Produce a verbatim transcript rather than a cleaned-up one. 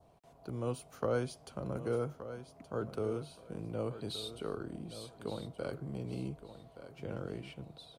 The most prized Tanaga are those who know his stories going back many generations.